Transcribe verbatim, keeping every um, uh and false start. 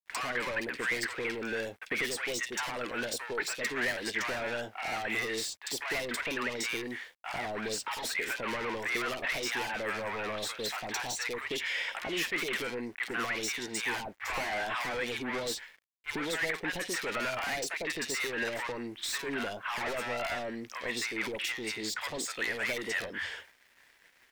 carried on at the Brinkling and the, the biggest wasted talent in motorsport schedule right in as a driver. Um, his display in twenty nineteen um, was absolutely phenomenal. The amount of pace he had overall on us was fantastic. And he's figure given the nine seasons he had prior. However, he was He was very competitive, and I, I expected to see him in the F one sooner. However, um, obviously the opportunities constantly evaded him.